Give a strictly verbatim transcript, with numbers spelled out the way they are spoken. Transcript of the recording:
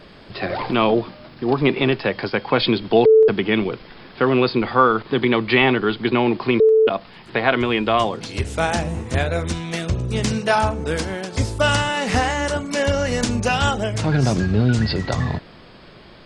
Tech. No, you're working at Initech because that question is bullshit to begin with. If everyone listened to her, there'd be no janitors because no one would clean up if they had a million dollars. If I had a million dollars, if I had a million dollars. Talking about millions of dollars.